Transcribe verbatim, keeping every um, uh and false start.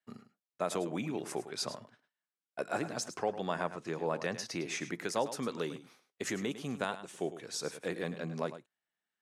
That's all we will focus on. I think that's the problem I have with the whole identity issue, because ultimately, if you're making that the focus, if, and, and like,